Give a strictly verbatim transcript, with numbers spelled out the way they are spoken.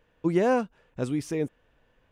Oh yeah, as we say in